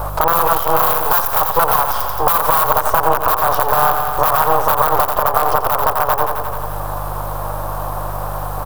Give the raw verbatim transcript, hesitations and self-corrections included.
Ponieważ rozpatrywać bardzo agresywnie po to, żeby zawarli zaglądek, który będzie prawdopodobnie